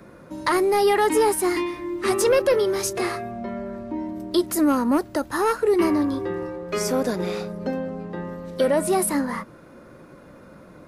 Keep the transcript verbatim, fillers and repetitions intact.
あんなよろずやさん初めて見ました。いつもはもっとパワフルなのに。そうだね。よろずやさんは